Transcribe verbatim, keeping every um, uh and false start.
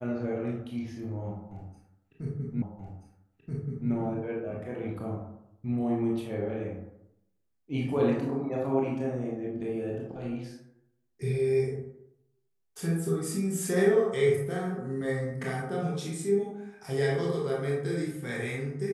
No, se ve riquísimo. No, de verdad, qué rico. Muy, muy chévere. ¿Y cuál es tu comida favorita de, de, de allá de tu país? Te soy sincero, esta me encanta muchísimo. Hay algo totalmente diferente